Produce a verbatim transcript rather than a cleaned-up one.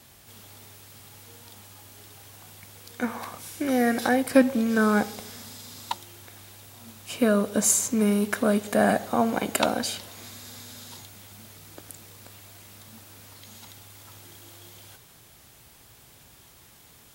Oh man, I could not kill a snake like that. Oh my gosh.